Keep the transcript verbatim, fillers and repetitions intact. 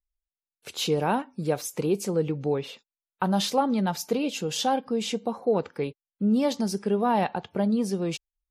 Вчера я встретила любовь. Она шла мне навстречу шаркающей походкой, нежно закрывая от пронизывающей